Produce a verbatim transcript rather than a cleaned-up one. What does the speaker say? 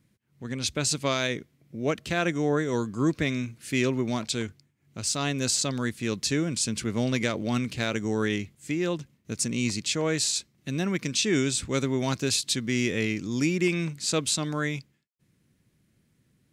We're going to specify what category or grouping field we want to assign this summary field to, and since we've only got one category field, that's an easy choice. And then we can choose whether we want this to be a leading subsummary,